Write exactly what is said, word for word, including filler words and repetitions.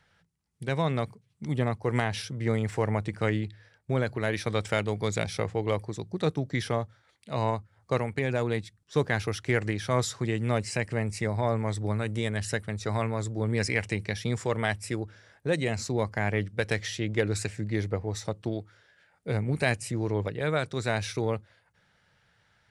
De vannak ugyanakkor más bioinformatikai, molekuláris adatfeldolgozással foglalkozó kutatók is. A, a karon például egy szokásos kérdés az, hogy egy nagy szekvencia halmazból, nagy dé en es szekvencia halmazból mi az értékes információ, legyen szó akár egy betegséggel összefüggésbe hozható mutációról vagy elváltozásról.